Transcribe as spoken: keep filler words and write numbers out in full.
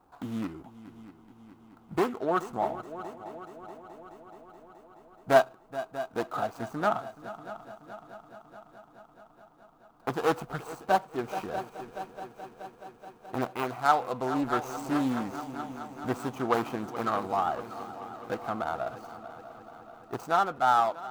you, big or small, that that, that Christ is not. It's a, it's a perspective shift in, in how a believer sees the situations in our lives that come at us. It's not about